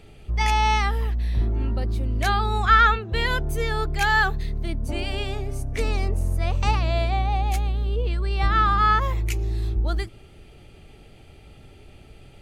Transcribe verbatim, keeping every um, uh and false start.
There, but you know I'm built to go the distance. Say, hey, here we are. Well, the